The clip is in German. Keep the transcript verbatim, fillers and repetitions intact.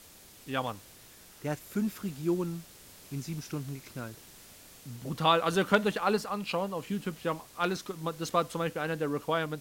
Ja, Mann. Der hat fünf Regionen in sieben Stunden geknallt. Brutal. Also ihr könnt euch alles anschauen auf YouTube. Wir haben alles, das war zum Beispiel einer der Requirements.